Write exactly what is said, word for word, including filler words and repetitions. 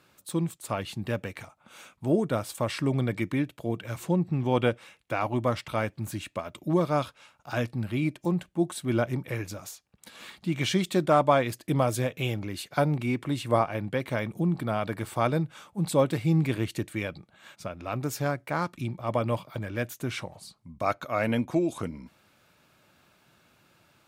Zunftzeichen der Bäcker. Wo das verschlungene Gebildbrot erfunden wurde, darüber streiten sich Bad Urach, Altenried und Buxwiller im Elsass. Die Geschichte dabei ist immer sehr ähnlich. Angeblich war ein Bäcker in Ungnade gefallen und sollte hingerichtet werden. Sein Landesherr gab ihm aber noch eine letzte Chance. Back einen Kuchen.